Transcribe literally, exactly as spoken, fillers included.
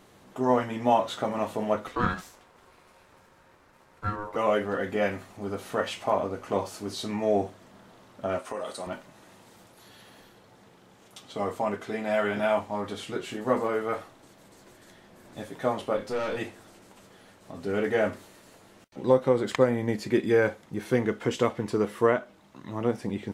grimy marks coming off on my cloth. Go over it again with a fresh part of the cloth with some more uh, product on it. So I'll find a clean area now, I'll just literally rub over. If it comes back dirty, I'll do it again. Like I was explaining, you need to get your, your finger pushed up into the fret. I don't think you can